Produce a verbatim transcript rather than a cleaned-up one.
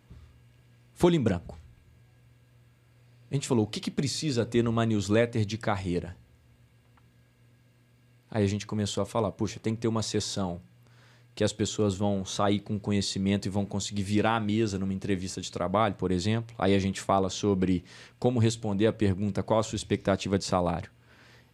Folha em branco. A gente falou, o que, que precisa ter numa newsletter de carreira? Aí a gente começou a falar, puxa, tem que ter uma sessão que as pessoas vão sair com conhecimento e vão conseguir virar a mesa numa entrevista de trabalho, por exemplo. Aí a gente fala sobre como responder a pergunta qual a sua expectativa de salário.